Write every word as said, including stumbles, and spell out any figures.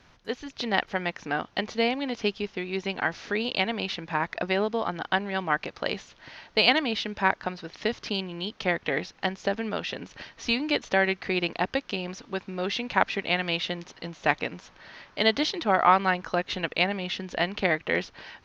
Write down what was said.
This is Jeanette from Mixamo, and today I'm going to take you through using our free animation pack available on the Unreal Marketplace. The animation pack comes with fifteen unique characters and seven motions, so you can get started creating epic games with motion captured animations in seconds. In addition to our online collection of animations and characters,